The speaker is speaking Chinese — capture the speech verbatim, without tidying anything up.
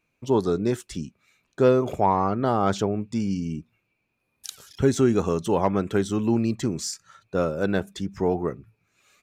作者 Nifty 跟华纳兄弟推出一个合作，他们推出 Looney Tunes 的 N F T program。